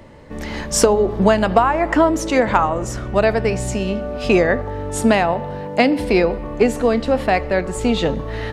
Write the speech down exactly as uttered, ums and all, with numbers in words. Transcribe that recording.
So when a buyer comes to your house, whatever they see, hear, smell, and feel is going to affect their decision.